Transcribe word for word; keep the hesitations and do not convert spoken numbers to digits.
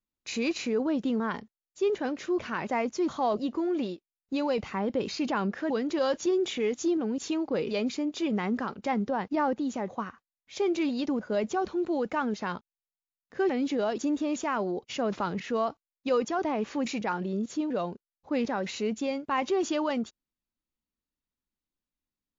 迟迟未定案。金城出卡在最后一公里，因为台北市长柯文哲坚持基隆轻轨延伸至南港站段要地下化，甚至一度和交通部杠上。柯文哲今天下午受访说，有交代副市长林清荣会找时间把这些问题